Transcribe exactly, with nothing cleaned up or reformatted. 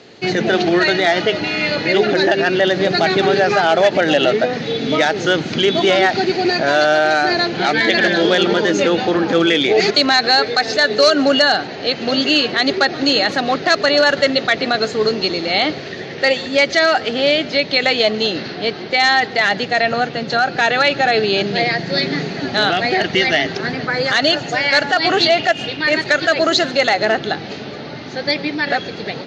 क्षेत्र बोर्ड जे आहे ते जो खड्डा खाणलेला ते पाठीमागे असा आडवा पडलेला होता, याचं फ्लिप जे आहे आमच्याकडे मोबाईलमध्ये सेव्ह करून ठेवलेली आहे. पाठीमागं पश्चात दोन मुलं, एक मुलगी आणि पत्नी असा मोठा परिवार त्यांनी पाठीमागं सोडून गेलेले आहे. तर याच्या हे जे केलं यांनी हे त्या त्या अधिकाऱ्यांवर त्यांच्यावर कारवाई करावी यांनी. आणि कर्ता पुरुष एकच, तेच कर्ता पुरुषच गेलाय घरातला.